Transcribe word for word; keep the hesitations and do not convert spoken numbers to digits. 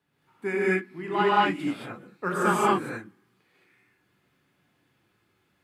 that we like each other or something.